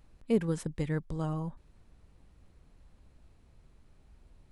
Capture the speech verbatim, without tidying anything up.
It was a bitter blow.